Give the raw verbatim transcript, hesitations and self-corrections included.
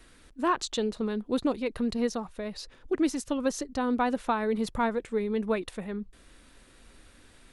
That gentleman was not yet come to his office. Would Missus Tulliver sit down by the fire in his private room and wait for him?